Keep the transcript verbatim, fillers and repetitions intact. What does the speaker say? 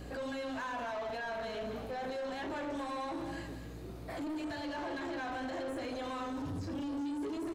Kung ngayong araw, grabe, grabe yung effort mo. Hindi talaga ako nahirapan dahil sa inyo, ma'am.